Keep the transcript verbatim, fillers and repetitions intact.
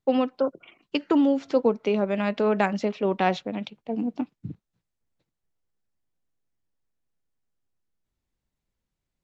কোমর তো একটু মুভ তো করতেই হবে, নয়তো ডান্সের ফ্লোটা আসবে না ঠিকঠাক মতো।